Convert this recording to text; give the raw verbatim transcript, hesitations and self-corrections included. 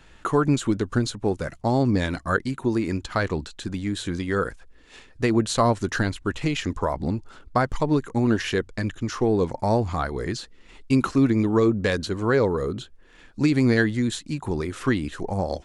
accordance with the principle that all men are equally entitled to the use of the earth. They would solve the transportation problem by public ownership and control of all highways, including the roadbeds of railroads, leaving their use equally free to all.